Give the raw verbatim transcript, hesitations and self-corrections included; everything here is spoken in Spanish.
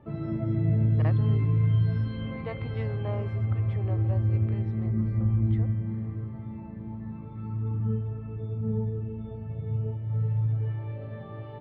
Claro, mira que yo una vez escuché una frase y pues me gustó mucho.